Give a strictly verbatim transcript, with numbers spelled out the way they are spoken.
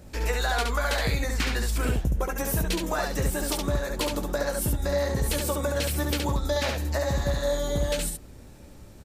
There's a lot of murder in this industry, but I can say too much. They say so many go to bed as a man. They say so many sleeping with men.